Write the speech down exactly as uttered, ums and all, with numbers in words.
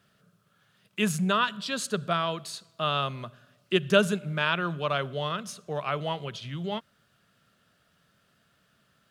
is not just about um, it doesn't matter what I want or I want what you want.